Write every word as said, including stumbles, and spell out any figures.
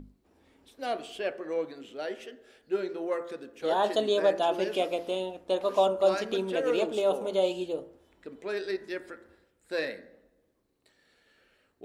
It's not a separate organization doing the work of the church. यार चलिए बता फिर क्या कहते हैं, तेरे को कौन कौन सी टीम लग रही है प्लेऑफ में जाएगी जो? Completely different thing.